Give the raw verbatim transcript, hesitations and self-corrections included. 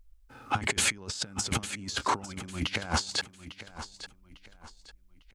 I could feel a sense of unease growing in my chest.